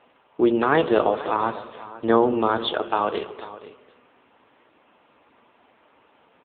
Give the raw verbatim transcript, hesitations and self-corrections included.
We neither of us know much about it.